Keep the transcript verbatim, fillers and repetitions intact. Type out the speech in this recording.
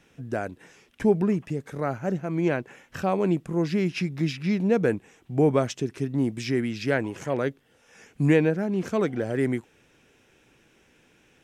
دان تۆ بڵی پێکڕا هەر هەمویان خاوەنی پرۆژەیەکی گشتگیر نەبن بۆ باشترکردنی بژێوی ژیانی خەڵک. نوێنەرانی خەڵک لە هەرێمی